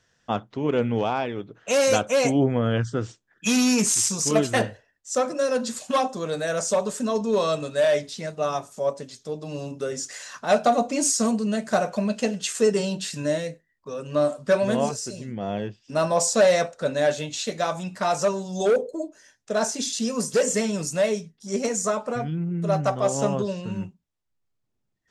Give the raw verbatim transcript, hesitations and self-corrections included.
Ator, anuário É, da é, turma, essas, essas isso, só que, coisas. só que não era de formatura, né? Era só do final do ano, né? Aí tinha lá a foto de todo mundo. da es- Aí eu tava pensando, né, cara, como é que era diferente, né? Na- pelo menos Nossa, assim, demais. na nossa época, né? A gente chegava em casa louco para assistir os desenhos, né? E, e rezar para para Hum, estar passando nossa. um.